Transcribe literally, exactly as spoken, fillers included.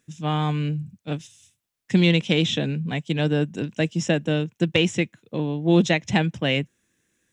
of um of communication, like you know the, the like you said the the basic uh, Wojak template